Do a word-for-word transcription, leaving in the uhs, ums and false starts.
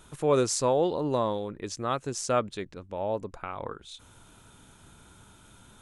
For the soul alone is not the subject of all the powers.